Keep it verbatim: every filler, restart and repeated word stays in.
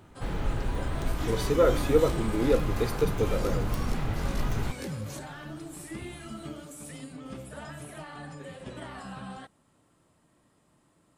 La seva acció va conduir a protestes tot arreu.